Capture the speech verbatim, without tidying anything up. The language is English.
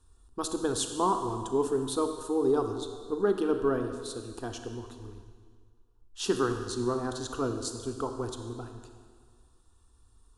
Must have been a smart one to offer himself before the others. A regular brave, said Lukashka mockingly, shivering as he wrung out his clothes that had got wet on the bank.